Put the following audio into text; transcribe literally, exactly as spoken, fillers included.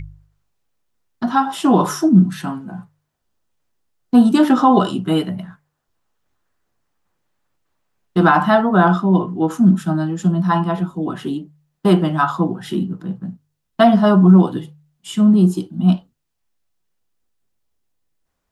那他是我父母生的，那一定是和我一辈的呀，对吧？他如果要和我我父母生的，就说明他应该是和我是一辈分上和我是一个辈分，但是他又不是我的兄弟姐妹。